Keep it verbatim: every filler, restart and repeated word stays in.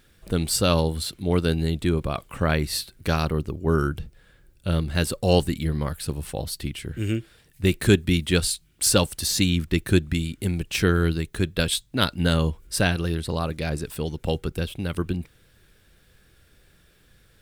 themselves more than they do about Christ, God, or the Word, um, has all the earmarks of a false teacher. Mm-hmm. They could be just self-deceived. They could be immature. They could just not know. Sadly, there's a lot of guys that fill the pulpit that's never been